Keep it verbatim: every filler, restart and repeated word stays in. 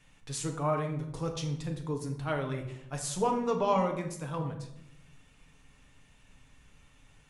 Disregarding the clutching tentacles entirely, I swung the bar against the helmet.